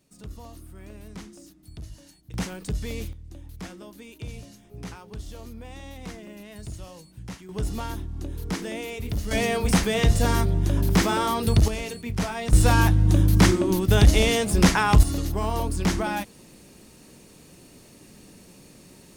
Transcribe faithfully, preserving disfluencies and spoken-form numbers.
For friends, it turned to be L O V E, and I was your man, so you was my lady friend. We spent time, I found a way to be by your side, through the ins and outs, the wrongs and rights.